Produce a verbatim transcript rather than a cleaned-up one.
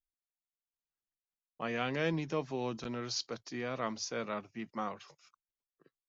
Mae angen iddo fod yn yr ysbyty ar amser ar ddydd Mawrth.